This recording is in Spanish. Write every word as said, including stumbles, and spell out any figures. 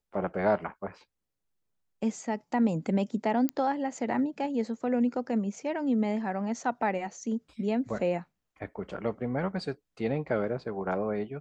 para pegarlas, pues. Exactamente, me quitaron todas las cerámicas y eso fue lo único que me hicieron y me dejaron esa pared así, bien Bueno, fea. escucha, lo primero que se tienen que haber asegurado ellos